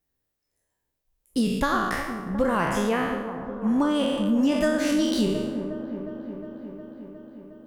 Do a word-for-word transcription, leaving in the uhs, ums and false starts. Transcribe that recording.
Итак, братья, мы не должники.